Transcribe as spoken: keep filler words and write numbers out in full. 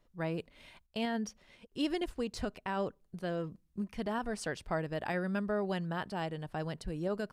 right? And even if we took out the cadaver search part of it, I remember when Matt died and if I went to a yoga